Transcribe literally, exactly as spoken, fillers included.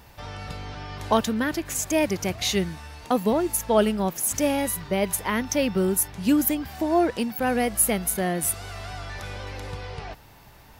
Automatic stair detection avoids falling off stairs, beds and tables using four infrared sensors.